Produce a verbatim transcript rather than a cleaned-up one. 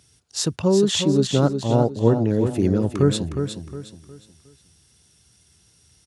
Suppose she was not all ordinary female person.